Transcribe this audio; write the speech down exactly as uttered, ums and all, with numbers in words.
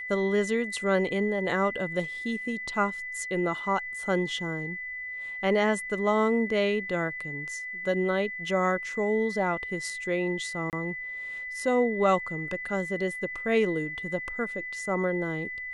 The lizards run in and out of the heathy tufts in the hot sunshine, and as the long day darkens, the night-jar trolls out his strange song, so welcome because it is the prelude to the perfect summer night.